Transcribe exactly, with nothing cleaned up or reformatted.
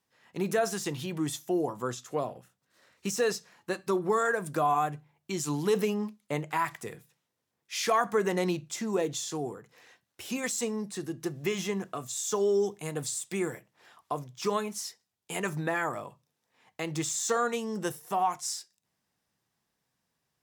And he does this in Hebrews four, verse twelve. He says that the word of God is living and active, sharper than any two-edged sword, piercing to the division of soul and of spirit, of joints and of marrow, and discerning the thoughts